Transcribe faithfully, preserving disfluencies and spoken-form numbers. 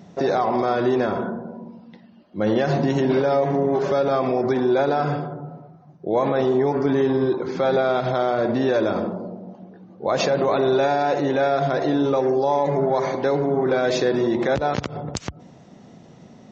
أعمالنا من يهده الله فلا مضل له ومن يضلل فلا هادي له وأشهد أن لا إله إلا الله وحده لا شريك له